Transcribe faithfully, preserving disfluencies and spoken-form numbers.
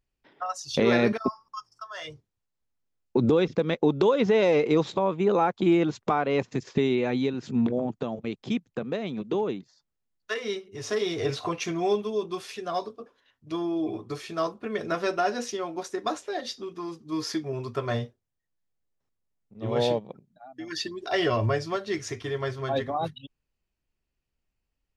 Não assistiu? É É, legal também. o dois também. O dois é. Eu só vi lá que eles parecem ser. Aí eles montam uma equipe também, o dois. Isso aí, isso aí. Eles continuam do, do final do, do, do final do primeiro. Na verdade, assim, eu gostei bastante do, do, do segundo também. Eu achei, Nova. eu achei muito. Aí, ó, mais uma dica. Você queria mais uma Mais dica? uma dica.